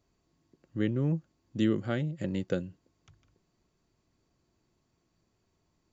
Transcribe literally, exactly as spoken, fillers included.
Renu Dhirubhai and Nathan